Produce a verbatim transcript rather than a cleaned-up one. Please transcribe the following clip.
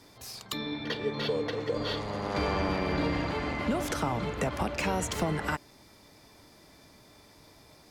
Luftraum, der Podcast von